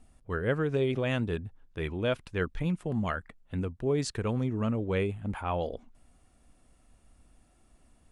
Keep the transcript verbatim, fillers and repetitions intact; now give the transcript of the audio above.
Wherever they landed, they left their painful mark, and the boys could only run away and howl.